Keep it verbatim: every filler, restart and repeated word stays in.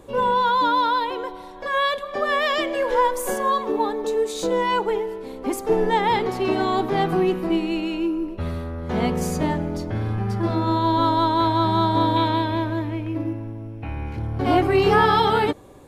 rhyme. And when you have someone to share with, there's plenty of everything except time. Every hour